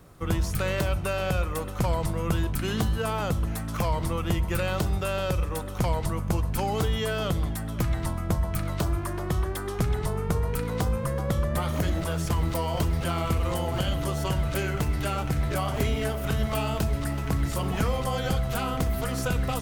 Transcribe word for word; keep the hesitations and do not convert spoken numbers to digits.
I städer och kameror i byar, kameror i gränder och kameror på torgen. Maskiner som bakar och människor som hukar. Jag är en fri man som gör vad jag kan för att sätta